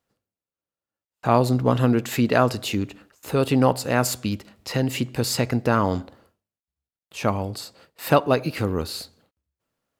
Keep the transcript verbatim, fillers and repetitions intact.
one thousand one hundred feet altitude, thirty knots airspeed, ten feet per second down. Charles felt like Icarus.